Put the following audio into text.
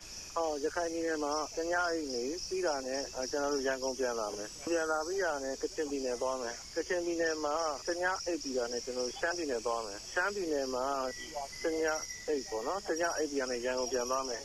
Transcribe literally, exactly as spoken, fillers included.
哦，ရခိုင်ပြည်နယ်မှာတညအိမ်နေပြီးတာနဲ့ကျွန်တော်တို့ရန်ကုန်ပြန်လာမယ်ပြန်လာပြီးတာနဲ့ကချင်ပြည်နယ်သွားမယ်ကချင်ပြည်နယ်မှာတညအိမ်ပြီးတာနဲ့ကျွန်တော်ရှမ်းပြည်နယ်သွားမယ်ရှမ်းပြည်နယ်မှာတညအိမ်ပေါ့နော်တညအိမ်ပြီးတာနဲ့ရန်ကုန်ပြန်သွားမယ်